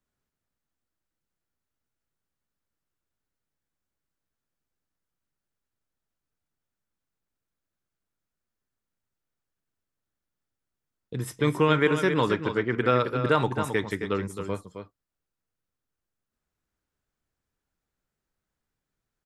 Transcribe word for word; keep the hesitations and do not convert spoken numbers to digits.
E, disiplin kuruluna verilseydi ne olacaktı peki? Bir daha bir daha mı okuması gerekecekti dördüncü sınıfa?